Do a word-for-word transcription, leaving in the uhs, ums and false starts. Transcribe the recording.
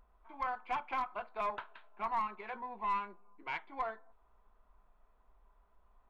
To work, chop chop, let's go. Come on, get a move on. You're back to work.